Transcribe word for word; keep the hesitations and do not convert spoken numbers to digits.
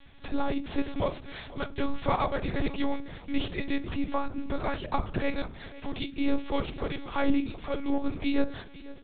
Laizismus. Man dürfe aber die Religion nicht in den privaten Bereich abdrängen, wo die Ehrfurcht vor dem Heiligen verloren wird.